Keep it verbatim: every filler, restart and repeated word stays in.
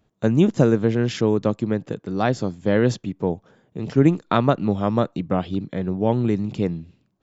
a new television show documented the lives of various people including Ahmad Mohamed Ibrahim and Wong Lin Ken